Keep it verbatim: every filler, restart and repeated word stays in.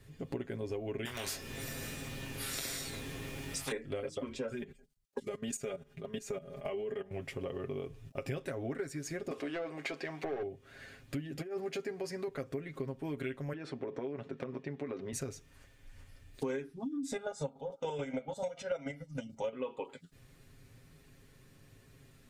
porque nos aburrimos. Sí, la, la, sí, la misa, la misa aburre mucho, la verdad. A ti no te aburre, sí es cierto. Tú llevas mucho tiempo, tú, tú llevas mucho tiempo siendo católico. No puedo creer cómo hayas soportado durante tanto tiempo las misas. Pues no, sí las soporto y me gusta mucho ir a misas del pueblo porque